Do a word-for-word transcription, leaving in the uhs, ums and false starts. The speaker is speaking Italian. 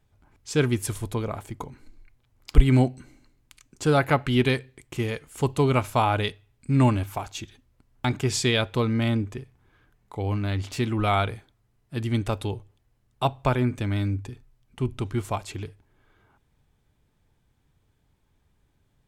Servizio fotografico. Primo, c'è da capire che fotografare non è facile, anche se attualmente con il cellulare è diventato apparentemente tutto più facile.